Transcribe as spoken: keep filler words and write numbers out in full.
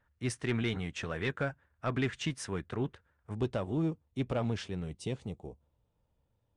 и стремлению человека облегчить свой труд в бытовую и промышленную технику,